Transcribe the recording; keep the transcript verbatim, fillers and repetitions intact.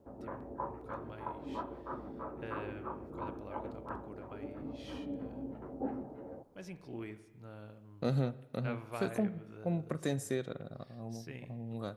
tipo, um bocado mais, uh, qual é a palavra que eu estou à procura, mais, uh, mais incluído na, uhum, uhum. na vibe. Foi como, de, como pertencer a um, a um lugar.